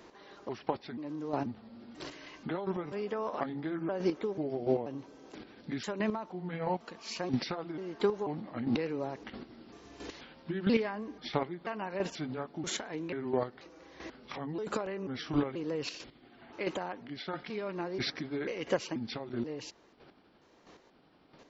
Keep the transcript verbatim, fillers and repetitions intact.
ospatzen genduan. Gaur berriro aingerua ditugu gogoan. Gizon emakumeok zaintzale ditugun aingeruak. Biblian sarritan agertzen jakuz aingeruak. Jangoikoaren mesulari lez. Eta gizakion adizkide eta zaintzale lez.